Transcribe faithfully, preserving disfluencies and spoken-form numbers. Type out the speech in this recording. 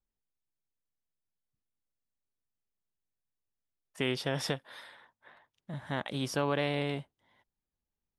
Sí, ya, ya. Ajá. Y sobre,